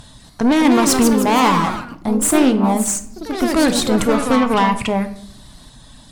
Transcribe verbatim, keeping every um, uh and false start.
The man must be mad, and saying this, he burst into a fit of laughter.